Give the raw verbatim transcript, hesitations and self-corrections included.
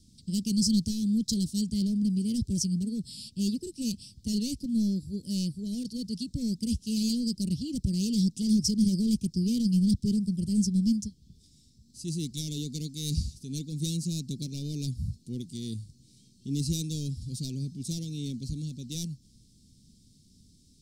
Acá que no se notaba mucho la falta del hombre en Mineros, pero sin embargo, eh, yo creo que tal vez como eh, jugador tú de tu equipo, ¿crees que hay algo que corregir por ahí las claras opciones de goles que tuvieron y no las pudieron concretar en su momento? Sí, sí, claro, yo creo que tener confianza, tocar la bola, porque iniciando, o sea, los expulsaron y empezamos a patear.